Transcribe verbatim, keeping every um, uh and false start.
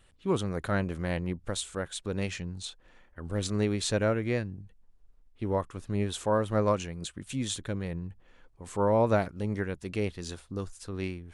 He wasn't the kind of man you pressed for explanations, and presently we set out again. He walked with me as far as my lodgings, refused to come in, but for all that lingered at the gate as if loath to leave.